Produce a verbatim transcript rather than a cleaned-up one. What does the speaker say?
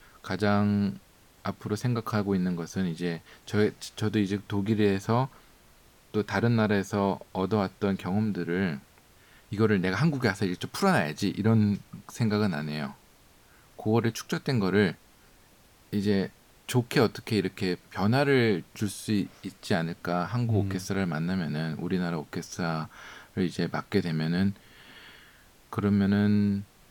가장 앞으로 생각하고 있는 것은 이제 저, 저도 이제 독일에서 또 다른 나라에서 얻어왔던 경험들을 이거를 내가 한국에 와서 이제 좀 풀어놔야지 이런 생각은 안 해요. 그거를 축적된 거를 이제 좋게 어떻게 이렇게 변화를 줄 수 있지 않을까. 한국 음. 오케스트라를 만나면은 우리나라 오케스트라를 이제 맡게 되면은 그러면은